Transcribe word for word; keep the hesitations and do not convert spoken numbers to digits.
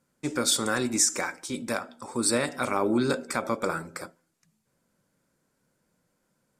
Personali di scacchi da José Raúl Capablanca.